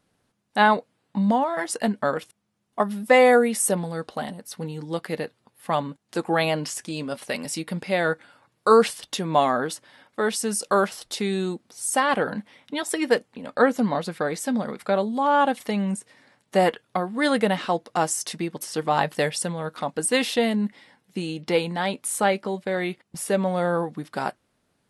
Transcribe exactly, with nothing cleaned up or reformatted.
Now, Mars and Earth are very similar planets when you look at it from the grand scheme of things. You compare Earth to Mars versus Earth to Saturn, and you'll see that, you know, Earth and Mars are very similar. We've got a lot of things that are really going to help us to be able to survive there. Similar composition, the day-night cycle very similar. We've got